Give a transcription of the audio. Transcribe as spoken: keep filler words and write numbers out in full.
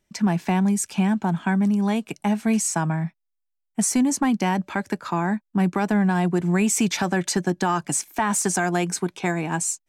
to my family's camp on Harmony Lake every summer. As soon as my dad parked the car, my brother and I would race each other to the dock as fast as our legs would carry us.